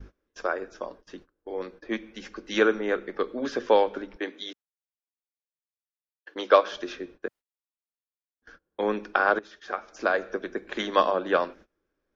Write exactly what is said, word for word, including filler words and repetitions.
zweitausendzweiundzwanzig. Und heute diskutieren wir über Herausforderungen beim Einsatz. Mein Gast ist heute. Und er ist Geschäftsleiter bei der Klimaallianz.